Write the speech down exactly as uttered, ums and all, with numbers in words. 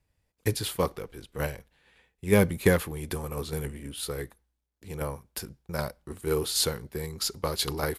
it just fucked up his brand. You gotta be careful when you're doing those interviews, like, you know, to not reveal certain things about your life